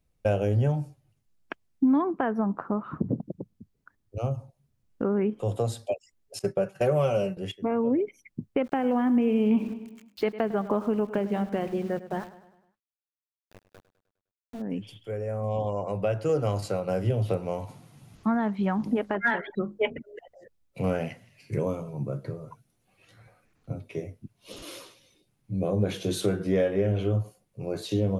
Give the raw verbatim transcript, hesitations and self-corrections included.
La Réunion? Non, pas encore. Non? Oui. Pourtant, c'est pas, c'est pas très loin là, de chez Bah toi. oui, c'est pas loin, mais j'ai pas encore eu l'occasion d'aller là-bas. Et tu Oui. peux aller en, en bateau? Non, c'est en avion seulement. En avion, il n'y a pas de bateau. Ouais, c'est loin en bateau. Ok. Bon, bah, je te souhaite d'y aller un jour. Moi aussi, j'aimerais.